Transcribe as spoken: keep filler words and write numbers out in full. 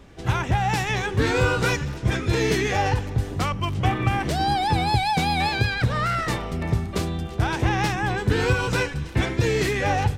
I hear music in the air up above my head. I hear music in the air.